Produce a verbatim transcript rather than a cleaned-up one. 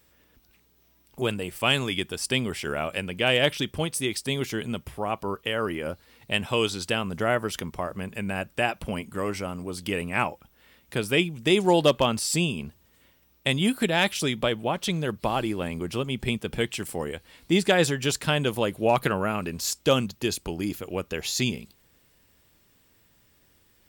when they finally get the extinguisher out, and the guy actually points the extinguisher in the proper area and hoses down the driver's compartment, and at that point, Grosjean was getting out. Because they, they rolled up on scene, and you could actually, by watching their body language, let me paint the picture for you. These guys are just kind of like walking around in stunned disbelief at what they're seeing.